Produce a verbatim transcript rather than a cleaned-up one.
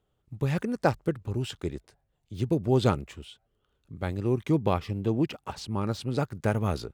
بہٕ ہیٚکہٕ نہٕ تتھ پیٹھ بھروسہٕ کٔرتھ یہِ بہٕ بوزان چھٗس! بنگلور كیو باشندو وٗچھ آسمانس منز اكھ دروازٕ ۔